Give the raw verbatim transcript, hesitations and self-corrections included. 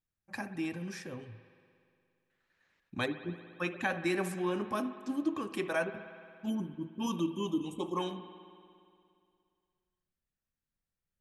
cadeira no chão. Mas foi cadeira voando pra tudo, quebrado tudo, tudo, tudo. Não sobrou um.